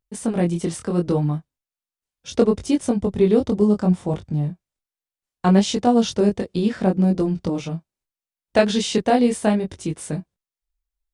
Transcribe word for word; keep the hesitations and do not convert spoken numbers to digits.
родительского дома, чтобы птицам по прилету было комфортнее. Она считала, что это и их родной дом тоже. Так же считали и сами птицы.